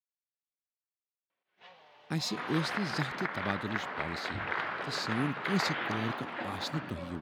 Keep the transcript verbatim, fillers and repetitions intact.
اسہ ٲس نہٕ زانٛہہ تہ تبادلٕچ پالیسی تہٕ سٲنۍ کٲنٛسہ کلرک آسہ نہٕ تۄہہ ہِوۍ۔